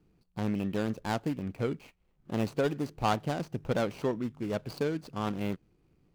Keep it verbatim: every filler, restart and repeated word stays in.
I am an endurance athlete and coach, and I started this podcast to put out short weekly episodes on a